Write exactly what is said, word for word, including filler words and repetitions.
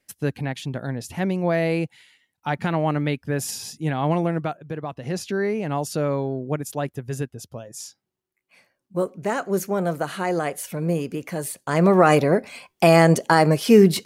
the connection to Ernest Hemingway. I kind of want to make this, you know, I want to learn about a bit about the history and also what it's like to visit this place. Well, that was one of the highlights for me because I'm a writer and I'm a huge